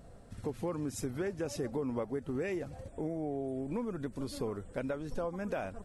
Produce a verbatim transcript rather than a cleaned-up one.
Conforme se vê, já chegou no Bagueto Veia, o número de professores cada vez está a aumentar.